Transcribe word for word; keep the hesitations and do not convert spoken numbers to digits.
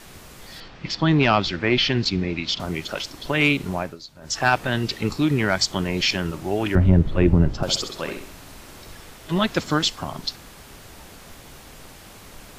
Explain the observations you made each time you touched the plate and why those events happened. Include in your explanation the role your hand played when it touched the plate. Unlike the first prompt,